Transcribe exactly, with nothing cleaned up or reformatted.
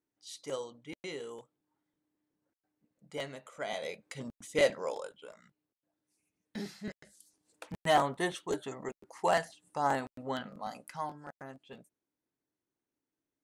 still do democratic confederalism. Now, this was a request by one of my comrades, and